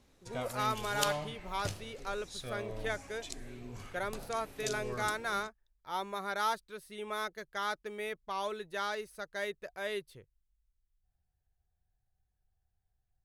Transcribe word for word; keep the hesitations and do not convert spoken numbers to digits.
आ मराठी भाषी अल्पसंख्यक क्रमशः तेलंगाना आ महाराष्ट्र सीमाक कातमे पाओल जाय सकैत अछि।